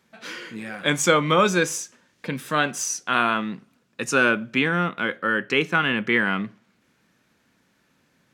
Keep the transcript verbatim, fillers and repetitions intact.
Yeah. And so Moses confronts, um, it's a Abiram, or, or Dathan and Abiram.